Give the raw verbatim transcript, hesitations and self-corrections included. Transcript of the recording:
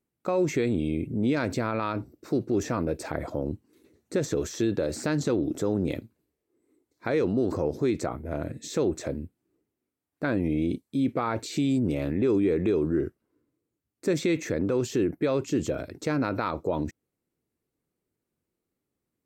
高悬于尼亚加拉瀑布上的彩虹这首诗的三十五周年，还有木口会长的寿辰，诞于一八七一年六月六日，这些全都是标志着加拿大广